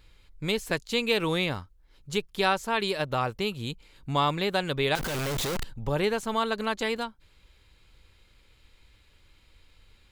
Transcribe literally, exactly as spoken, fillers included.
में सच्चें गै रोहें आं जे क्या साढ़ी अदालतें गी मामलें दा नबेड़ा करने च ब'रें दा समां लग्गना चाहिदा।